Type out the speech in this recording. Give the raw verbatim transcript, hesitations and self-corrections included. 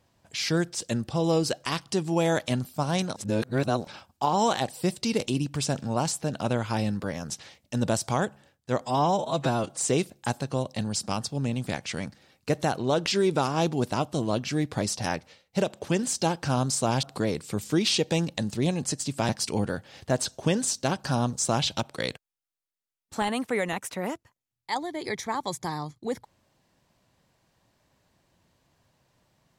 Shirts and polos, activewear, and fine all at fifty to eighty percent less than other high-end brands. And the best part? They're all about safe, ethical, and responsible manufacturing. Get that luxury vibe without the luxury price tag. Hit up quince.com slash upgrade for free shipping and three sixty-five next order. That's quince.com slash upgrade. Planning for your next trip? Elevate your travel style with